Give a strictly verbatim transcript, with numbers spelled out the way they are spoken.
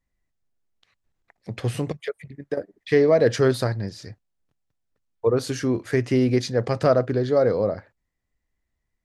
O Tosun Paşa filminde şey var ya, çöl sahnesi. Orası şu Fethiye'yi geçince Patara plajı var ya, orası.